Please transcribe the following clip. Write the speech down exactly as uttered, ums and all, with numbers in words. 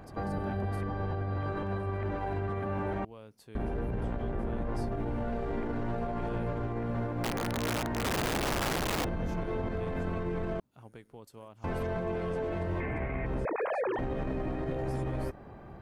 Were to how big Porto are and how strong they are.